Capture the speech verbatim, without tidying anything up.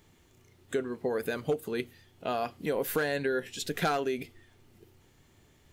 good rapport with them. Hopefully, uh, you know, a friend or just a colleague